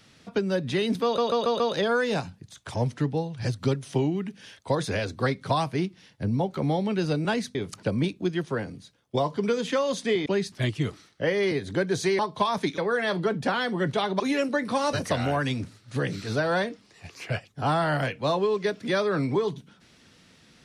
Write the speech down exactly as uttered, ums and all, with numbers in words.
Up in the Janesville area. It's comfortable, has good food. Of course, it has great coffee. And Mocha Moment is a nice gift to meet with your friends. Welcome to the show, Steve. Please. Thank you. Hey, it's good to see you. Coffee. We're going to have a good time. We're going to talk about, oh, you didn't bring coffee. That's a morning drink. Is that right? That's right. All right. Well, we'll get together and we'll